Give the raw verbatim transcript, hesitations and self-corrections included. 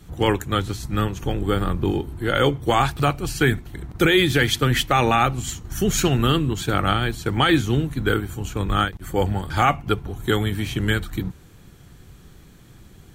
protocolo que nós assinamos com o governador já é o quarto data center. Três já estão instalados, funcionando no Ceará. Esse é mais um que deve funcionar de forma rápida, porque é um investimento que